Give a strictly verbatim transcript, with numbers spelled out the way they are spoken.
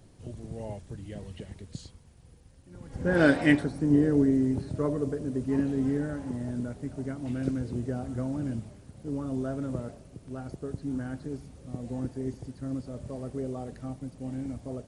overall for the Yellow Jackets? You know, it's been an interesting year. We struggled a bit in the beginning of the year, and I think we got momentum as we got going, and we won eleven of our last thirteen matches uh, going into the A C C tournament, so I felt like we had a lot of confidence going in. I felt like